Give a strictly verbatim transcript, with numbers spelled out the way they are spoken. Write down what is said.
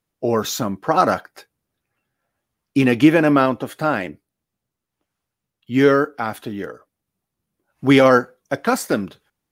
or some product in a given amount of time, year after year. We are accustomed